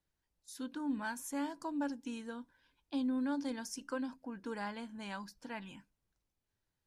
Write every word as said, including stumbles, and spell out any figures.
Su tumba se ha convertido en uno de los iconos culturales de Australia.